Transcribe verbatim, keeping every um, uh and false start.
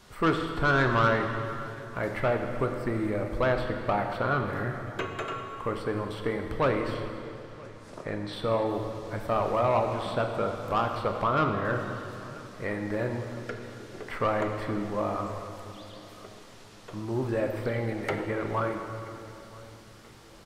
First time I, I tried to put the uh, plastic box on there, of course they don't stay in place, and so I thought, well, I'll just set the box up on there and then try to uh, move that thing and, and get it lined